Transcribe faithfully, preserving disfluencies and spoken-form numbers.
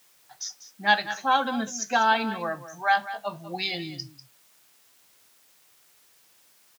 Not a cloud in the sky, nor a breath of wind.